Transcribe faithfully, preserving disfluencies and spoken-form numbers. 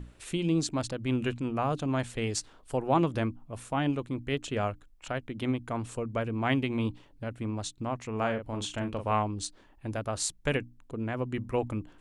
Feelings must have been written large on my face, for one of them, a fine-looking patriarch, tried to give me comfort by reminding me that we must not rely upon strength of arms, and that our spirit could never be broken